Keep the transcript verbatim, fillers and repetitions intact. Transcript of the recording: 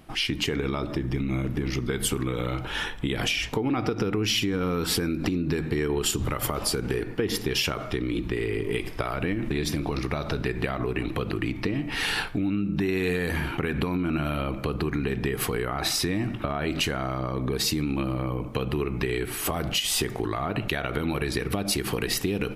și celelalte din, din județul Iași. Comuna Tătăruși se întinde pe o suprafață de peste șapte mii de hectare, este înconjurată de dealuri împădurite, unde predomină pădurile de foioase. Aici găsim păduri de fagi seculari, chiar avem o rezervație forestieră